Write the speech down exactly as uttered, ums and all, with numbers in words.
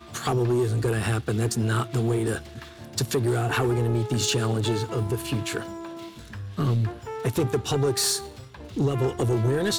probably isn't going to happen. That's not the way to, to figure out how we're going to meet these challenges of the future. Um, I think the public's level of awareness